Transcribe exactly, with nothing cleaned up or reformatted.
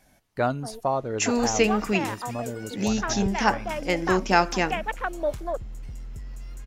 Gun's father is Chu Seng Hui, Lee Kin Tak, and Low Tiao Kiang.